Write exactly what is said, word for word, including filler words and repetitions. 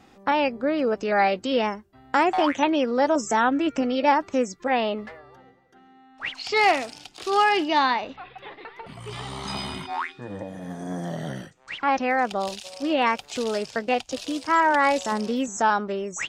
I agree with your idea. I think any little zombie can eat up his brain. Sure, poor guy. How terrible. We actually forget to keep our eyes on these zombies.